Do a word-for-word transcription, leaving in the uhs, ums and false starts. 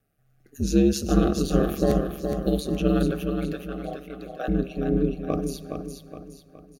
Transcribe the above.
These are therefore also generally defined by spots.